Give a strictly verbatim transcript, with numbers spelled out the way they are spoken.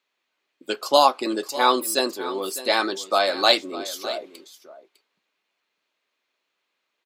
The clock in the town center was damaged by a lightning strike.